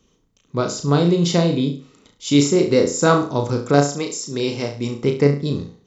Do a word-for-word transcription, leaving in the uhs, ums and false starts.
but smiling shyly, she said that some of her classmates may have been taken in.